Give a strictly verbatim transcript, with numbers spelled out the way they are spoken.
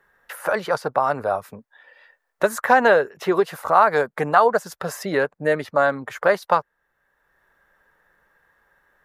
völlig aus der Bahn werfen. Das ist keine theoretische Frage. Genau das ist passiert, nämlich meinem Gesprächspartner